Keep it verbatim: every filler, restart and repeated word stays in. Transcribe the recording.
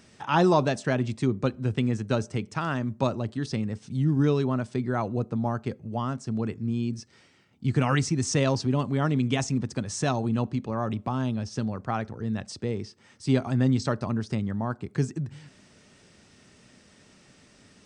I love that strategy too, but the thing is it does take time. But like you're saying, if you really want to figure out what the market wants and what it needs, you can already see the sales. So we don't, we aren't even guessing if it's going to sell. We know people are already buying a similar product or in that space. So you, and then you start to understand your market. Because